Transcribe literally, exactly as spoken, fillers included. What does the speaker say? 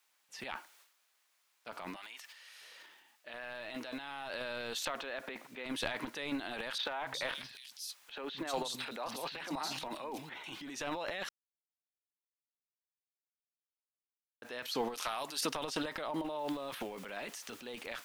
Ja, dat kan dan niet. Uh, en daarna uh, startte Epic Games eigenlijk meteen een rechtszaak. Echt zo snel dat het verdacht was, zeg maar. Van, oh, jullie zijn wel echt... de App Store wordt gehaald. Dus dat hadden ze lekker allemaal al uh, voorbereid. Dat leek echt